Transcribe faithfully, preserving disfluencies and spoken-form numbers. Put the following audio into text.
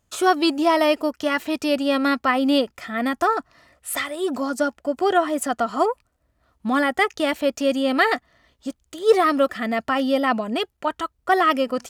विश्वविद्यालयको क्याफेटेरियामा पाइने खाना त साह्रै गजबको पो रहेछ त हौ! मलाई त क्याफेटेरियामा यति राम्रो खाना पाइएला भन्ने पटक्क लागेको थिएन।